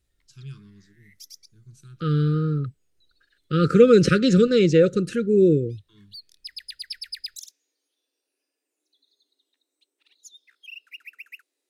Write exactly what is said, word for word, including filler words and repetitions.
잠이 안 와가지고 에어컨 쌀 때. 아, 아 그러면 자기 전에 이제 에어컨 틀고. 어.